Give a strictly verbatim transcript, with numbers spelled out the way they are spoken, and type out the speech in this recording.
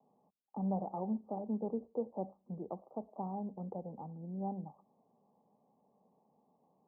Andere Augenzeugenberichte schätzten die Opferzahlen unter den Armeniern noch.